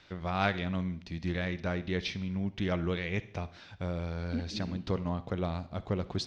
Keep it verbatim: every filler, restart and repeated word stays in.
variano, ti direi dai dieci minuti all'oretta, eh, siamo intorno a quella, a quella questione.